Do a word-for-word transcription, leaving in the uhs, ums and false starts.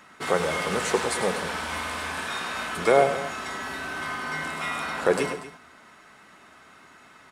Понятно. Ну что, посмотрим. Да. Входи.